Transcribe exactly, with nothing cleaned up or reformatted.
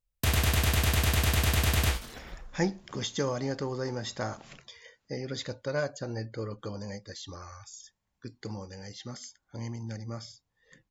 はい、ご視聴ありがとうございました。えー、よろしかったらチャンネル登録をお願いいたします。グッドもお願いします。励みになります。